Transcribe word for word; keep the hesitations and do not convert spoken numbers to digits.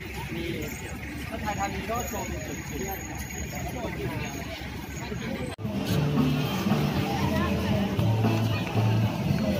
มีถ้าไทยธานีก็โซนสุดสุด